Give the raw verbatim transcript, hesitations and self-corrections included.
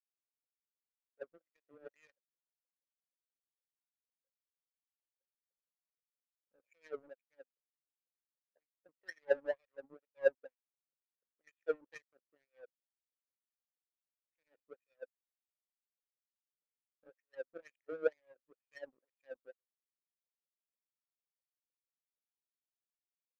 Definitely get the idea. I'm sure you have enough chance. I'm sure you have wanted to remove the hard thing. Use film paper for uh, finish with uh, with uh, finish drilling uh, with sand with sand.